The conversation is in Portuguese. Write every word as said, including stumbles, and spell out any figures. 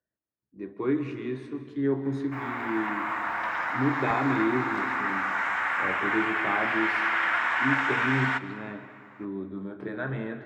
Depois disso que eu consegui mudar mesmo, assim, eh, ter resultados intensos, né, do do meu treinamento.